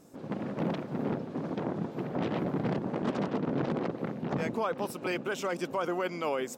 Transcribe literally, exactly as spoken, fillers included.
Yeah, quite possibly obliterated by the wind noise.